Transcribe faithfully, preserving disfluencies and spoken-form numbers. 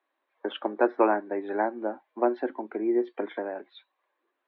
Els comtats d'Holanda i Zelanda van ser conquerides pels rebels.